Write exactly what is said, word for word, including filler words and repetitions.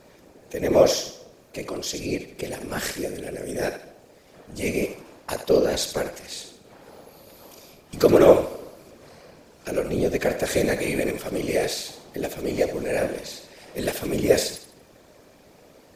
Tenemos que conseguir que la magia de la Navidad llegue a todas partes. Y cómo no, a los niños de Cartagena que viven en familias, en las familias vulnerables, en las familias